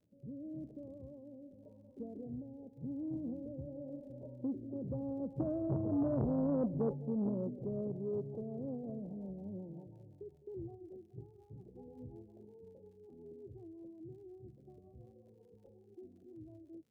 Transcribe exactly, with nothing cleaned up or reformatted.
मोहब्बत में करता